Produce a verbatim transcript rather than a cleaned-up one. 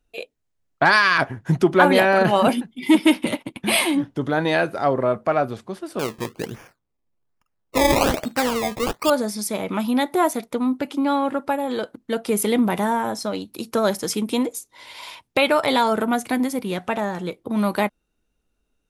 Ah, ¿tú Habla, por planeas, favor. tú planeas ahorrar para las dos cosas o qué quieres? Por- para las dos cosas, o sea, imagínate hacerte un pequeño ahorro para lo, lo que es el embarazo y, y todo esto, ¿sí entiendes? Pero el ahorro más grande sería para darle un hogar.